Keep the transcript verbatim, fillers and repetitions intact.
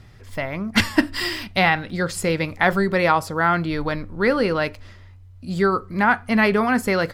thing and you're saving everybody else around you when really like you're not, and I don't want to say like